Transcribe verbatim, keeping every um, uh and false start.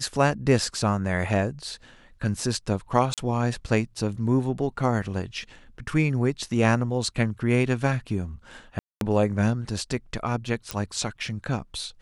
flat discs on their heads consist of crosswise plates of movable cartilage, between which the animals can create a vacuum, enabling them to stick to objects like suction cups.